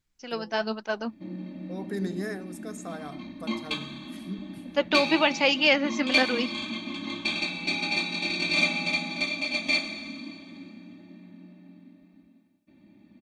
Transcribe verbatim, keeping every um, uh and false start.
चलो बता दो बता दो। टोपी नहीं है, उसका साया, परछाई। तो टोपी परछाई की ऐसे सिमिलर हुई।